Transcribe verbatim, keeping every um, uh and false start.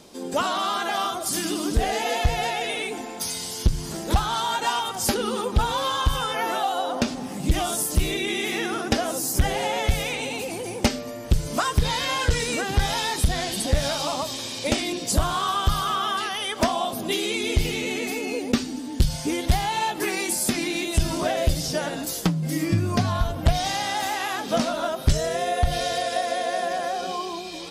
God of today, God of tomorrow, you're still the same. My very present help in time of need. In every situation, you are